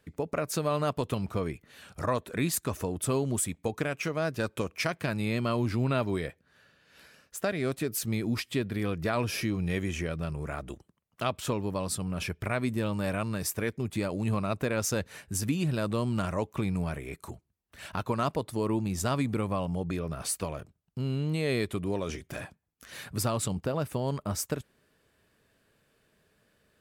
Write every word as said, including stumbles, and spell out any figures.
Popracoval na potomkovi. Rod Riskofovcov musí pokračovať a to čakanie ma už unavuje. Starý otec mi uštedril ďalšiu nevyžiadanú radu. Absolvoval som naše pravidelné ranné stretnutia u ňoho na terase s výhľadom na Roklinu a rieku. Ako na potvoru mi zavibroval mobil na stole. Nie je to dôležité. Vzal som telefón a str...